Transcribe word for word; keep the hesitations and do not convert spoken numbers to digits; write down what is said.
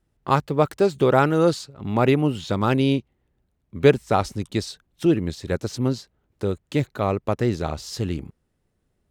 اتھ وقتس دوران ٲس مریم الزمانی بٕرژ آسنہٕ کِس ژوٗرِمِس رٮ۪تس منٛز تہٕ کینٛہہ کال پتے زاس سلیٖم۔